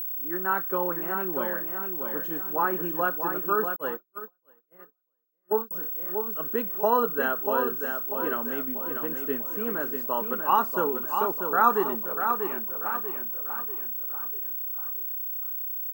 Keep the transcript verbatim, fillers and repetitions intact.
You're not going You're anywhere, not going anywhere, which is why which he is left why in the first place. What was, it, what was a big part of that was, that was, you know, maybe you know, Vince didn't see him as installed, but also it was so crowded and crowded and crowded.